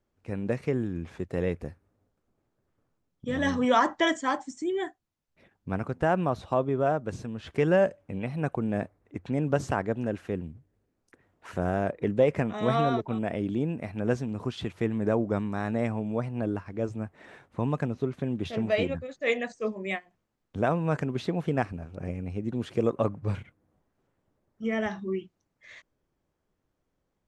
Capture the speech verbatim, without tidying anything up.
كان داخل في ثلاثة يا يعني. لهوي، وقعدت ثلاث ساعات في السينما؟ ما انا كنت قاعد مع صحابي بقى، بس المشكلة ان احنا كنا اتنين بس عجبنا الفيلم، فالباقي كان، واحنا اللي اه. كنا قايلين احنا لازم نخش الفيلم ده وجمعناهم واحنا اللي حجزنا. فهم كانوا طول الفيلم بيشتموا فالباقيين ما فينا. كانوش طايقين نفسهم يعني؟ لا، هم كانوا بيشتموا فينا احنا، يعني هي دي المشكلة الأكبر. يا لهوي.